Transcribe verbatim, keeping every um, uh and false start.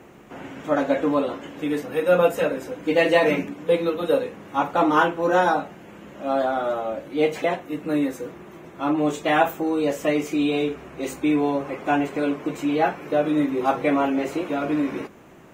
थोड़ा गट्टू बोलना। ठीक है सर। हैदराबाद से आ रहे सर। किधर जा रहे हैं? बेंगलोर को जा रहे हैं। आपका माल पूरा एज क्या? इतना ही है सर। हम staff S I C A S P O head constable कुछ लिया? क्या भी नहीं लिया। आपके माल में से क्या भी नहीं लिया।